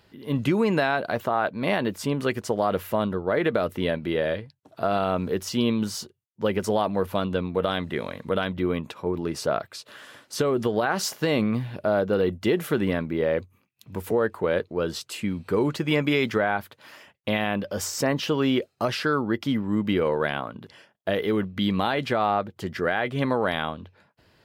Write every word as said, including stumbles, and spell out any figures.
In doing that, I thought, man, it seems like it's a lot of fun to write about the N B A. Um, it seems like it's a lot more fun than what I'm doing. What I'm doing totally sucks. So the last thing uh, that I did for the N B A before I quit was to go to the N B A draft and essentially usher Ricky Rubio around. Uh, it would be my job to drag him around,